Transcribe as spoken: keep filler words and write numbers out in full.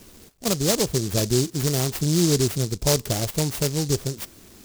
One of the other things I do is announce a new edition of the podcast on several different